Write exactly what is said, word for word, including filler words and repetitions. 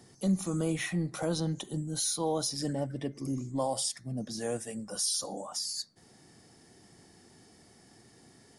Information present in the source is inevitably lost when observing the source.